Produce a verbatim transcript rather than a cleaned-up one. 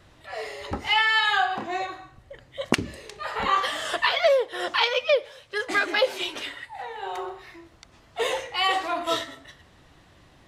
I think it just broke my finger.